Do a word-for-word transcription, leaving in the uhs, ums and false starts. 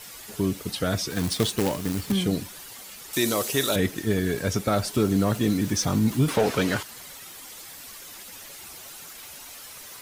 på tværs af en så stor organisation. Mm. Det er nok heller ikke, øh, altså der støder vi nok ind i de samme udfordringer.